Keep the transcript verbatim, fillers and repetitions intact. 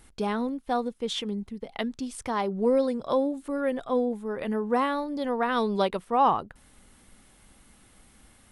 Down fell the fisherman through the empty sky, whirling over and over and around and around like a frog.